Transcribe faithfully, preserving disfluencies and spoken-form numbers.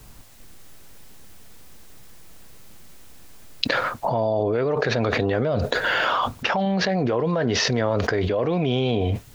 어 왜 그렇게 생각했냐면 평생 여름만 있으면 그 여름이